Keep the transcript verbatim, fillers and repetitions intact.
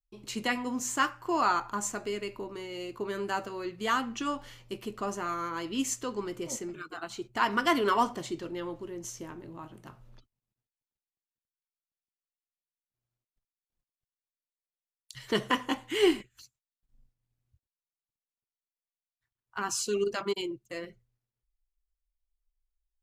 Ci tengo un sacco a, a sapere come come è andato il viaggio e che cosa hai visto, come ti è sembrata la città e magari una volta ci torniamo pure insieme, guarda. Assolutamente.